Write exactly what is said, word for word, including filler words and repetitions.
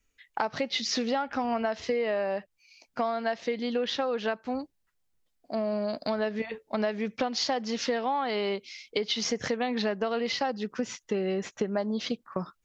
Après, tu te souviens quand on a fait, euh, quand on a fait l'île aux chats au Japon, on, on a vu, on a vu plein de chats différents et, et tu sais très bien que j'adore les chats. Du coup, c'était, c'était magnifique, quoi.